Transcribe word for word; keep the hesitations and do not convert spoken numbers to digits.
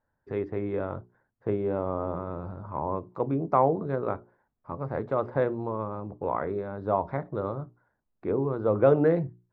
Thì thì, ờ, thì, ờ, họ có biến tấu, nghĩa là họ có thể cho thêm, ơ, một loại, à, giò khác nữa, kiểu, giò gân ấy.